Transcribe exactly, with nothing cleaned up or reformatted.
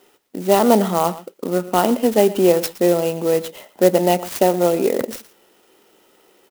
Zamenhof refined his ideas for language for the next several years.